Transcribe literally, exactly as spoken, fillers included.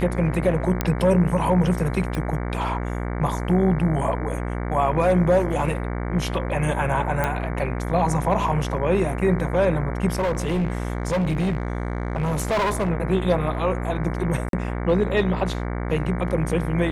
جت النتيجه انا كنت طاير من الفرحه اول ما شفت نتيجتي، كنت مخضوض وعوام بقى يعني مش ط... يعني انا انا كانت في لحظه فرحه مش طبيعيه. اكيد انت فاهم لما تجيب سبعة وتسعين نظام جديد، انا هستغرب اصلا النتيجه. انا الدكتور الوزير قال ما حدش هيجيب اكتر من تسعين في المية.